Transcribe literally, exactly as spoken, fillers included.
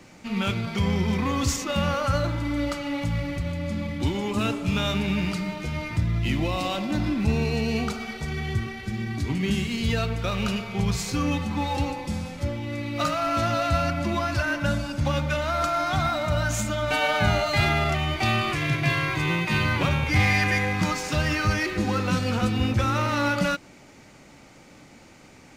Nagdurusa buhat ng iwanan mo, umiiyak ang puso ko at wala ng pag-asa. Pag-ibig ko sa'yo'y walang hanggan.